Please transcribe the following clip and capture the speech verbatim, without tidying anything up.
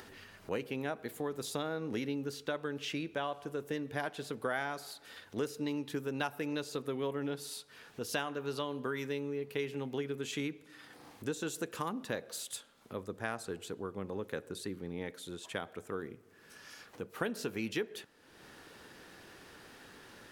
Waking up before the sun, leading the stubborn sheep out to the thin patches of grass, listening to the nothingness of the wilderness, the sound of his own breathing, the occasional bleat of the sheep. This is the context of the passage that we're going to look at this evening in Exodus chapter three. The prince of Egypt